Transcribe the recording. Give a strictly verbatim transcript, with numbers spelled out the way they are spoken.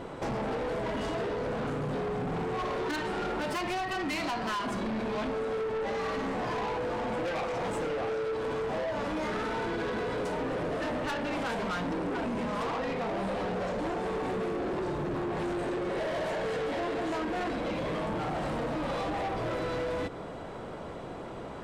Facciamo anche la candela al naso. Tanto mi fate mangiare.